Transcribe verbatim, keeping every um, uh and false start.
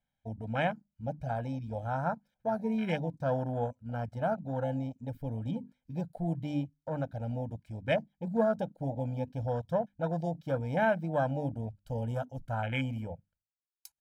Maũndũ maya matarĩirio haha wagĩrĩire gũtaũrwo na njĩra ngũrani nĩ bũrũri, gĩkundi ona kana mũndũ kĩũmbe nĩguo ahote kuũgũmia kĩhoto na gũthũkia wĩyathi wa mũndũ ta ũrĩa ũtarĩirio.